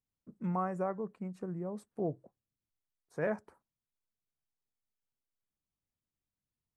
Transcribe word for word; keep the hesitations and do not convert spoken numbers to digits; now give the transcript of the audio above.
mais água quente ali aos poucos, certo?